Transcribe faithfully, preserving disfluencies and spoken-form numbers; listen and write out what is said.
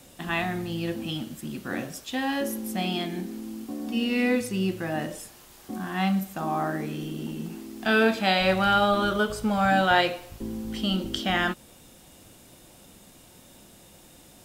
hire me to paint zebras. Just saying. Dear zebras, I'm sorry. Okay, well, it looks more like pink cam.